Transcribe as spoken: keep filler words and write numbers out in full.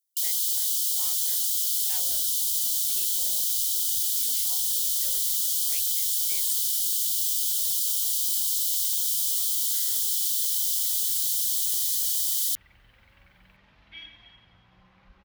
mentors, sponsors, fellows, people to help me build and strengthen this